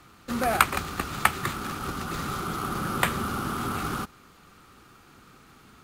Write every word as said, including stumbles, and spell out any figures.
back.